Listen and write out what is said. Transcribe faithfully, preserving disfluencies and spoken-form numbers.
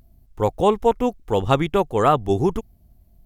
প্ৰকল্পটোক প্ৰভাৱিত কৰা বহুতো